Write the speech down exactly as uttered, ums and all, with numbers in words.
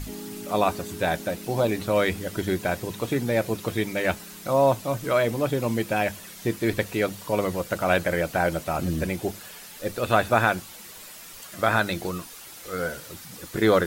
alasta sitä, että puhelin soi ja kysytään, että tuutko sinne ja tuutko sinne ja joo, no, joo, ei mulla siinä ole mitään ja sitten yhtäkkiä on kolme vuotta kalenteria täynnä taas, mm. että, niin kuin, että osaisi vähän, vähän niin kuin, priori,